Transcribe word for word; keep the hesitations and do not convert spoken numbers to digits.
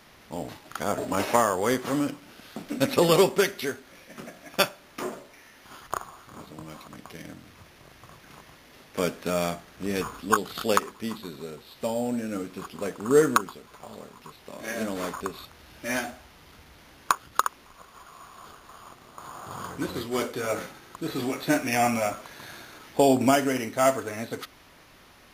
Oh, God, am I far away from it? That's a little picture. But uh, he had little slate pieces of stone, you know, just like rivers of color, just all, yeah. you know, like this. Yeah. This is what uh, this is what sent me on the whole migrating copper thing. It's a